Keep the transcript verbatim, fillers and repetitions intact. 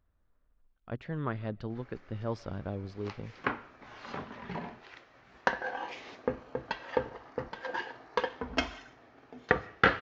I turned my head to look at the hillside I was leaving.